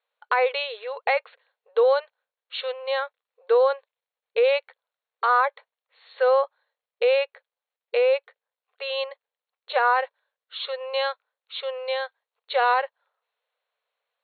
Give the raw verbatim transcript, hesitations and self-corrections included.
I D you x दोन शुन्य दोन एक आठ स एक एक तीन चार शुन्य शुन्य चार